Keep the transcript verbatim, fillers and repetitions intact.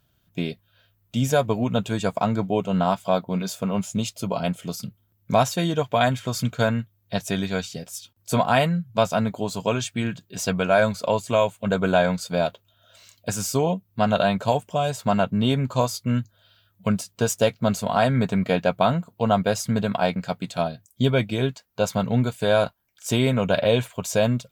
B. Dieser beruht natürlich auf Angebot und Nachfrage und ist von uns nicht zu beeinflussen. Was wir jedoch beeinflussen können, erzähle ich euch jetzt. Zum einen, was eine große Rolle spielt, ist der Beleihungsauslauf und der Beleihungswert. Es ist so, man hat einen Kaufpreis, man hat Nebenkosten und das deckt man zum einen mit dem Geld der Bank und am besten mit dem Eigenkapital. Hierbei gilt, dass man ungefähr zehn oder elf Prozent